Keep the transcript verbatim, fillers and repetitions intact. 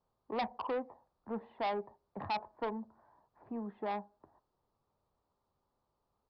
Lecwydd, Rwsiaidd, Uchafswm, Ffiwsia.